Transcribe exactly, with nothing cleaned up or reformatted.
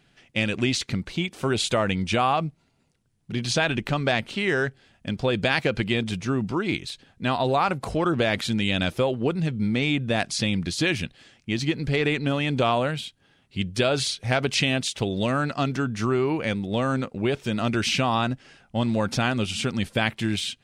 and at least compete for a starting job. But he decided to come back here and play backup again to Drew Brees. Now, a lot of quarterbacks in the N F L wouldn't have made that same decision. He is getting paid eight million dollars. He does have a chance to learn under Drew and learn with and under Sean one more time. Those are certainly factors